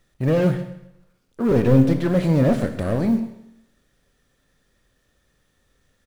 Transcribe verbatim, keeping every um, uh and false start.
You know, I really don't think you're making an effort, darling.